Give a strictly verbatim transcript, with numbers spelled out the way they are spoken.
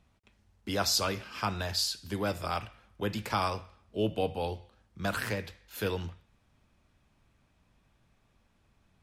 Buasai hanes ddiweddar wedi cael o bobl merched ffilm.